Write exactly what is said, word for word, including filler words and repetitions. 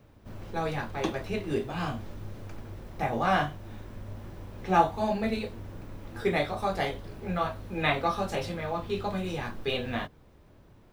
เราอยากไปประเทศอื่นบ้างแต่ว่าเราก็ไม่ได้คือนายก็เข้าใจนายก็เข้าใจใช่ไหมว่าพี่ก็ไม่ได้อยากเป็นน่ะ